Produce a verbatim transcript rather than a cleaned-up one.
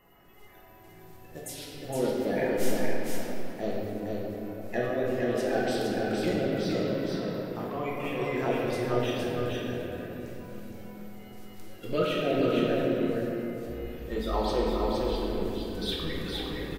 More of that, and, and everyone has access to themselves. I'm going to show you how to use emotion. Emotion, emotion, emotion is also, also the screen, the screen.